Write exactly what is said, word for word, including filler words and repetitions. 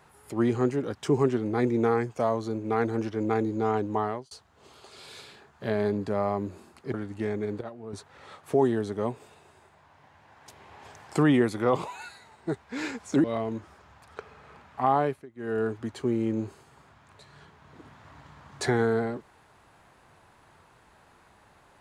three hundred or two hundred ninety-nine thousand nine hundred ninety-nine miles. And um, it did it again, and that was four years ago. Three years ago. Three, um, I figure between ten